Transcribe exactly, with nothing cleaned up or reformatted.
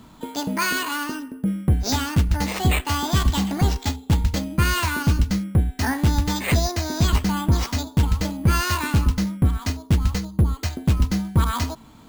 Ты баран, я пушистая, как мышка. Ты баран, у меня синие штанишки. Ты баран.